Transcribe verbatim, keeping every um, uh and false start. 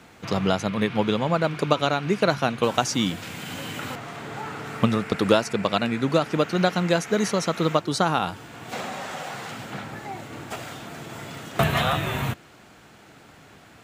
Setelah belasan unit mobil pemadam kebakaran dikerahkan ke lokasi. Menurut petugas, kebakaran diduga akibat ledakan gas dari salah satu tempat usaha.